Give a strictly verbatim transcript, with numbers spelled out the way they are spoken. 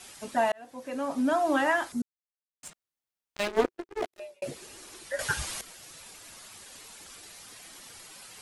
para ela, porque não, não é... é